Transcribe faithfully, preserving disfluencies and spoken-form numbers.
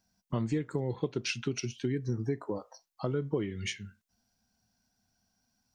Mam wielką ochotę przytoczyć tu jeden wykład, ale boję się.